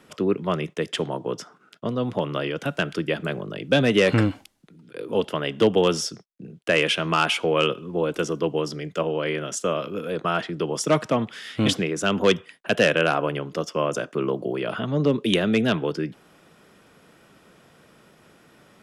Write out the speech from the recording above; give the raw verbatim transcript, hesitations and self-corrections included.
Artúr, van itt egy csomagod. Mondom, honnan jött? Hát nem tudják megmondani. Bemegyek, hm. ott van egy doboz, teljesen máshol volt ez a doboz, mint ahova én azt a másik dobozt raktam, hm. és nézem, hogy hát erre rá van nyomtatva az Apple logója. Hát mondom, ilyen még nem volt, hogy